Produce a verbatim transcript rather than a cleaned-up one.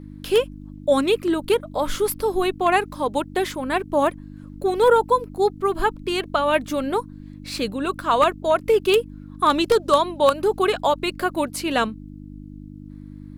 দুঃখে অনেক লোকের অসুস্থ হয়ে পড়ার খবরটা শোনার পর কোনওরকম কুপ্রভাব টের পাওয়ার জন্য সেগুলো খাওয়ার পর থেকেই আমি তো দম বন্ধ করে অপেক্ষা করছিলাম।